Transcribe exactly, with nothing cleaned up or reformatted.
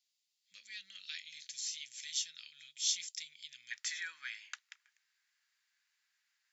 but we are not likely to see inflation outlook shifting in a material way.